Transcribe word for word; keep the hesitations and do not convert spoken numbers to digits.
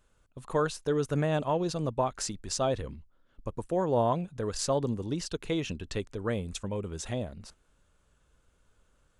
Of course, there was the man always on the box seat beside him, but before long there was seldom the least occasion to take the reins from out of his hands.